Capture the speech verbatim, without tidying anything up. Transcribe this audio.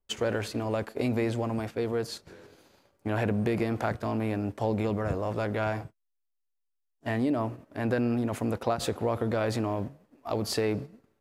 shredders, you know, like Yngwie is one of my favorites. You know, had a big impact on me, and Paul Gilbert, I love that guy. And, you know, and then, you know, from the classic rocker guys, you know, I would say